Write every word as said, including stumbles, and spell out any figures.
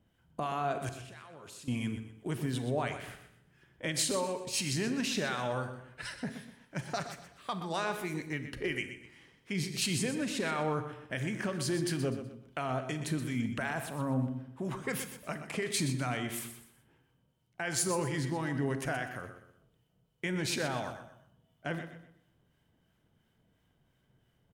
uh, the shower scene with his wife. And so she's in the shower. I'm laughing in pity. He's, she's in the shower, and he comes into the uh, into the bathroom with a kitchen knife as though he's going to attack her in the shower. I mean,